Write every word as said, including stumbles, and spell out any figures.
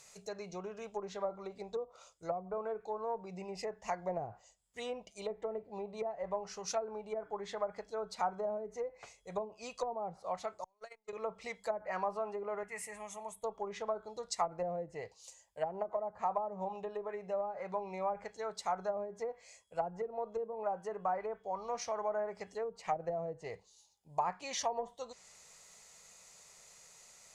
ইত্যাদি জরুরি পরিষেবাগুলি কিন্তু লকডাউনের কোনো বিধিনিষেধ থাকবে না। প্রিন্ট, ইলেকট্রনিক মিডিয়া এবং সোশ্যাল মিডিয়ার পরিষেবার ক্ষেত্রেও ছাড় দেওয়া হয়েছে এবং ই কমার্স অর্থাৎ অনলাইন যেগুলো ফ্লিপকার্ট, অ্যামাজন যেগুলো রয়েছে সে সমস্ত পরিষেবা কিন্তু ছাড় দেওয়া হয়েছে। রান্না করা খাবার হোম ডেলিভারি দেওয়া এবং নেওয়ার ক্ষেত্রেও ছাড় দেওয়া হয়েছে। রাজ্যের মধ্যে এবং রাজ্যের বাইরে পণ্য সরবরাহের ক্ষেত্রেও ছাড় দেওয়া হয়েছে। বাকি সমস্ত